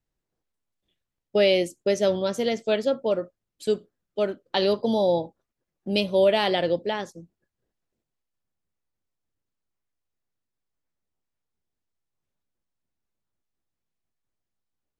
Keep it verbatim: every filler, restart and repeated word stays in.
pues, pues aún no hace el esfuerzo por, su, por algo como mejora a largo plazo.